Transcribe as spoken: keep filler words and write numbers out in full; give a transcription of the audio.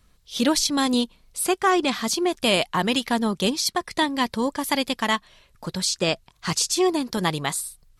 広島に世界で初めてアメリカの原子爆弾が投下されてから今年ではちじゅうねんとなります。